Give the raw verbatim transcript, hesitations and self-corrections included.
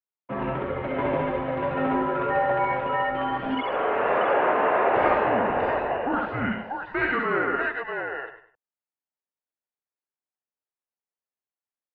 Mega Man!